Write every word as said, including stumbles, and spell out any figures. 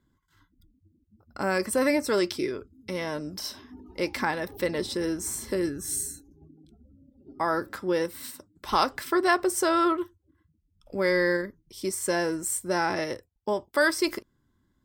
Uh, because I think it's really cute, and it kind of finishes his arc with Puck for the episode, where he says that, well, first he